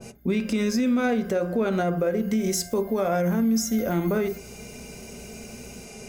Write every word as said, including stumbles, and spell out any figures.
Wiki nzima itakuwa na baridi isipokuwa Alhamisi ambayo